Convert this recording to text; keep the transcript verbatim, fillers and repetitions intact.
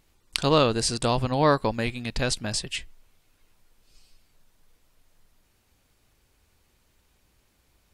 Hello, this is Dolphin Oracle making a test message.